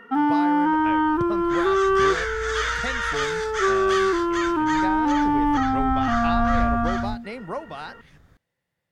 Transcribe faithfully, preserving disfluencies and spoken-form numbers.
Byron, a punk rock group, Tension, an Asian guy with a robot eye and a robot named Robot.